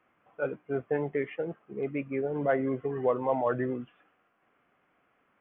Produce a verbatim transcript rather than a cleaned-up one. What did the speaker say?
The representations may be given by using Verma modules.